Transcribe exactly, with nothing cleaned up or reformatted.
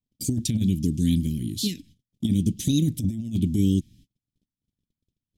core tenet of their brand values. Yeah. You know, the product that they wanted to build